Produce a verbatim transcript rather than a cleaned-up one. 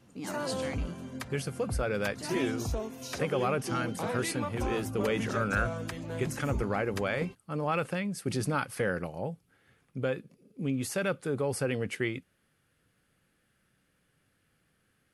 me on this journey. There's a flip side of that, too. I think a lot of times the person who is the wage earner gets kind of the right of way on a lot of things, which is not fair at all. But when you set up the goal-setting retreat,